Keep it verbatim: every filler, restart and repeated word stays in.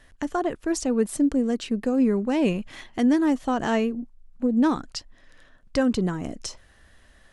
I thought at first I would simply let you go your way, and then I thought I would not. Don't deny it."